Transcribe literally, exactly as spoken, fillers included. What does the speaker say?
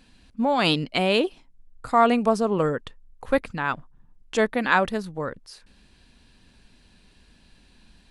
Moin, eh? Carling was alert, quick now, jerking out his words.